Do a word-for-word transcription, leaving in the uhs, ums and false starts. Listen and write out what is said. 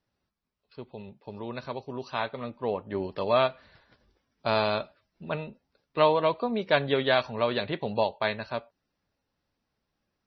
คือผมผมรู้นะครับว่าคุณลูกค้ากำลังโกรธอยู่แต่ว่าเอ่อมันเราเราก็มีการเยียวยาของเราอย่างที่ผมบอกไปนะครับ